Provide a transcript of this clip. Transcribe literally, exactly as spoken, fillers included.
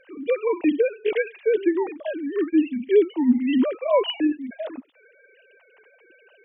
und dann um die beste Rechtfertigung allen möglichen Irrtums niemals ausschließen kann.